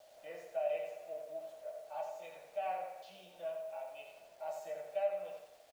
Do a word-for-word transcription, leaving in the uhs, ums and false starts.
Esta Expo busca acercar China a México, acercarnos